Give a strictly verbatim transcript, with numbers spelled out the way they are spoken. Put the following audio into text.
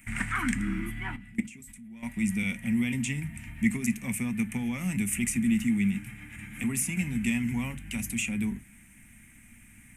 We chose to work with the Unreal Engine because it offered the power and the flexibility we need. Everything in the game world casts a shadow.